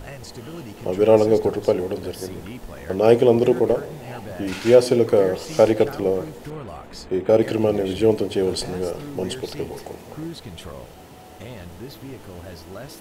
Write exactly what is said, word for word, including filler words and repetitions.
విరాళంగా కోటి రూపాయలు ఇవ్వడం జరిగింది. నాయకులందరూ కూడా ఈ క్రియాశీలక కార్యకర్తల ఈ కార్యక్రమాన్ని విజయవంతం చేయవలసిందిగా మనస్ఫూర్తిగా కోరుకుంటున్నాను.